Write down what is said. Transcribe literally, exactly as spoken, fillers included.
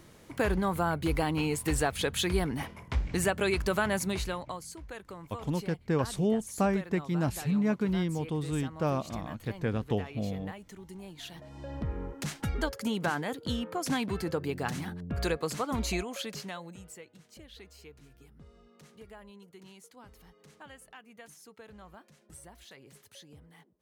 Supernowa bieganie jest zawsze przyjemne. Zaprojektowane z myślą o superkomforcie. この決定は相対的な戦略に基づいた決定だと。Dotknij baner i poznaj buty do biegania, które pozwolą ci ruszyć na ulicę i cieszyć się biegiem. Bieganie nigdy nie jest łatwe, ale z Adidas Supernowa zawsze jest przyjemne.